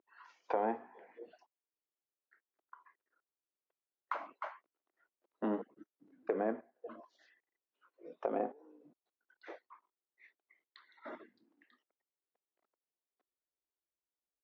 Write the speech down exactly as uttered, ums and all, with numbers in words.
تمام. مم. تمام. تمام.